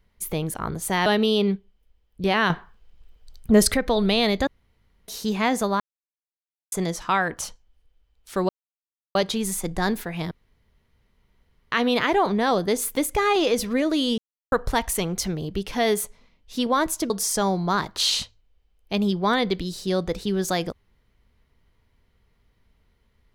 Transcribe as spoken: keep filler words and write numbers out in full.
things on the set. I mean, yeah, this crippled man, it does, he has a lot in his heart for what, what Jesus had done for him. I mean, I don't know. This this guy is really perplexing to me because he wants to build so much and he wanted to be healed that he was like,